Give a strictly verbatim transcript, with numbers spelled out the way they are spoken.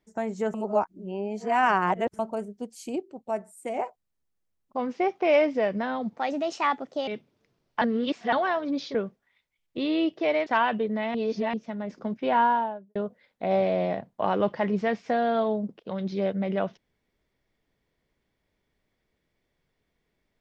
questões de engenharia, uma coisa do tipo, pode ser? Com certeza, não. Pode deixar, porque a missão é um destino. E querer, sabe, né, que agência é mais confiável, é, a localização, onde é melhor